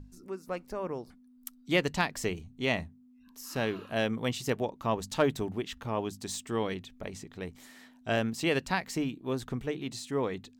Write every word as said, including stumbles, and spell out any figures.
was like totaled? Yeah, the taxi. Yeah. So um, when she said what car was totaled, which car was destroyed, basically. Um, so yeah, the taxi was completely destroyed.